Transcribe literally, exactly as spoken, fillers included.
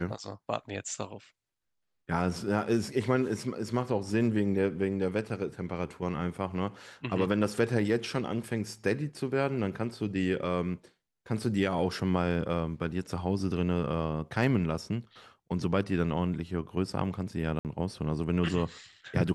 Ja. Also warten wir jetzt darauf. Ja, es, ja es, ich meine, es, es macht auch Sinn wegen der, wegen der Wettertemperaturen einfach, ne? Mhm. Aber wenn das Wetter jetzt schon anfängt, steady zu werden, dann kannst du die, ähm, kannst du die ja auch schon mal ähm, bei dir zu Hause drinne äh, keimen lassen. Und sobald die dann ordentliche Größe haben, kannst du die ja dann rausholen. Also wenn du so, ja, du